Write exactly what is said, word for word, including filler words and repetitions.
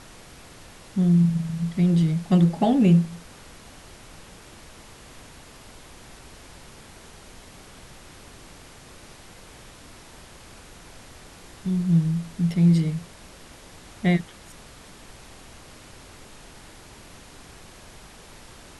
Hum, entendi. Quando come? Uhum, entendi. É,